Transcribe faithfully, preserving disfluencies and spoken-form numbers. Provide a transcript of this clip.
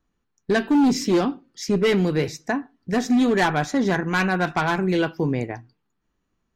La comissió, si bé modesta, deslliurava sa germana de pagar-li la fumera.